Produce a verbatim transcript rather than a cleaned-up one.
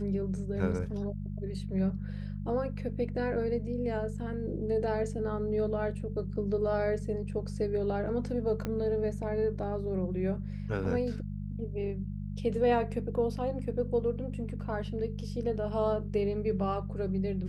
Yıldızlarımız tam Evet. olarak barışmıyor. Ama köpekler öyle değil ya. Sen ne dersen anlıyorlar, çok akıllılar, seni çok seviyorlar. Ama tabii bakımları vesaire de daha zor oluyor. Ama Evet. dediğim gibi kedi veya köpek olsaydım köpek olurdum. Çünkü karşımdaki kişiyle daha derin bir bağ kurabilirdim.